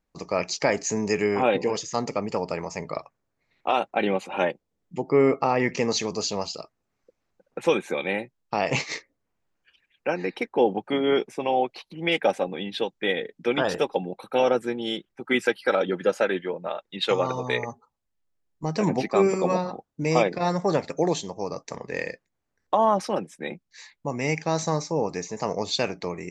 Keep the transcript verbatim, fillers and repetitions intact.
とか機械積んでるはい。業者さんとか見たことありませんか？あ、あります。はい。僕、ああいう系の仕事してました。そうですよね。はい。なんで結構僕、その機器メーカーさんの印象って、土はい。日とかも関わらずに得意先から呼び出されるような印象があるので、ああ、まあでなんも僕か時間とかはも、はい。メーカーの方じゃなくて卸の方だったので、ああ、そうなんですね。まあメーカーさんそうですね。多分おっしゃる通り、